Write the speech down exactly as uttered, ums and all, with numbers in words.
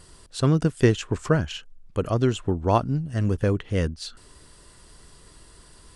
Some of the fish were fresh, but others were rotten and without heads.